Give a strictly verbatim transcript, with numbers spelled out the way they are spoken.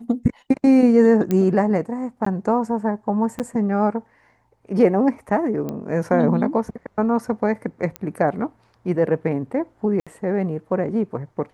Y, yo de- y las letras espantosas, o sea, cómo ese señor llena un estadio, o sea, es una Ujú. cosa que no no se puede escri- explicar, ¿no? Y de repente pudiese venir por allí, pues